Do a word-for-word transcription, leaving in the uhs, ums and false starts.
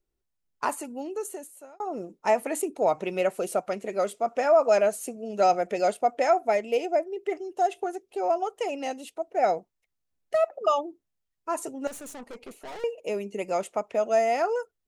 A segunda sessão, aí eu falei assim, pô, a primeira foi só para entregar os papel, agora a segunda ela vai pegar os papel, vai ler e vai me perguntar as coisas que eu anotei, né, dos papel. Bom, a segunda sessão, o que que foi? Eu entregar os papel a ela.